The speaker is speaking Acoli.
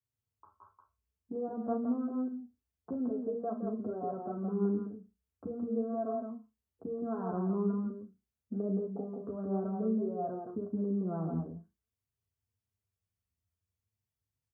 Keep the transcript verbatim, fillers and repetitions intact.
Lyetto pa mon kinde ki dok me twero pa mon cing lyeto ki nywaro mon med i kom twero me yero kit me nywal.